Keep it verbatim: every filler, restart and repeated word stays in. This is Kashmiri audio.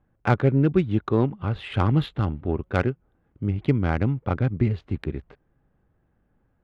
اگر نہٕ بہٕ یہِ کٲم از شامس تام پوٗرٕ کرٕ، مےٚ ہیکہِ میڈم پگاہ بے عزتی کٔرِتھ۔